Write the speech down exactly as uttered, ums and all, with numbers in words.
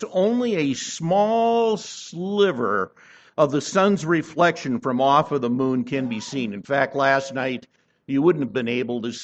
only a small sliver of the sun's reflection from off of the moon can be seen. In fact, last night, you wouldn't have been able to